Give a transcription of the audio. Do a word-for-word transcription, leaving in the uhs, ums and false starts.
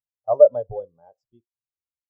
I'll let my boy Matt speak.